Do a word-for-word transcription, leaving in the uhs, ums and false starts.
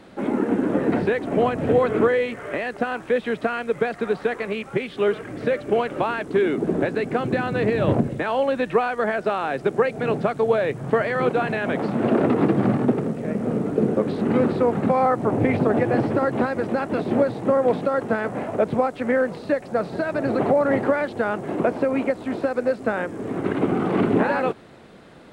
six point four three. Anton Fisher's time, the best of the second heat. Pichler's six point five two. As they come down the hill, now only the driver has eyes. The brakeman will tuck away for aerodynamics. Okay. Looks good so far for Pichler. Again, that start time is not the Swiss normal start time. Let's watch him here in six. Now, seven is the corner he crashed on. Let's see if he gets through seven this time.